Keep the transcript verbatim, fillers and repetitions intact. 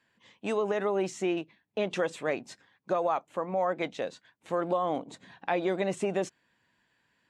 You will literally see interest rates go up for mortgages, for loans. Uh, you're going to see this